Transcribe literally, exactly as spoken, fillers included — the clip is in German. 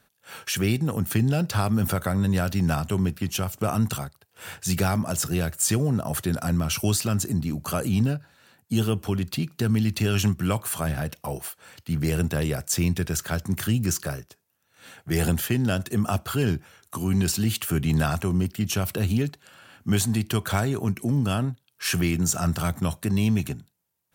Schweden und Finnland haben im vergangenen Jahr die NATO-Mitgliedschaft beantragt. Sie gaben als Reaktion auf den Einmarsch Russlands in die Ukraine ihre Politik der militärischen Blockfreiheit auf, die während der Jahrzehnte des Kalten Krieges galt. Während Finnland im April grünes Licht für die NATO-Mitgliedschaft erhielt, müssen die Türkei und Ungarn Schwedens Antrag noch genehmigen.